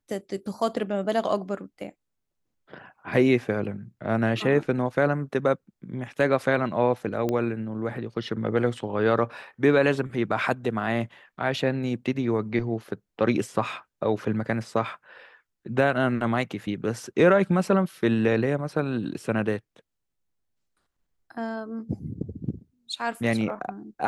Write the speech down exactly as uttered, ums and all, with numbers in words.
تخاطر بمبالغ اكبر وبتاع. حقيقي فعلا انا اه شايف ان هو فعلا بتبقى محتاجه فعلا اه في الاول انه الواحد يخش بمبالغ صغيره، بيبقى لازم يبقى حد معاه عشان يبتدي يوجهه في الطريق الصح او في المكان الصح. ده انا أنا معاكي فيه. بس ايه رايك مثلا في اللي هي مثلا السندات؟ أم، مش عارفة يعني بصراحة.